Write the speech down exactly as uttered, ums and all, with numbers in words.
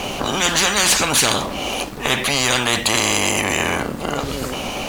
On est jeunesse comme ça. Et puis on était... Euh,